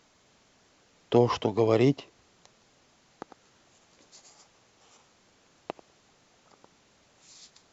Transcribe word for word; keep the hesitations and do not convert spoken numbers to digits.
То, что говорить?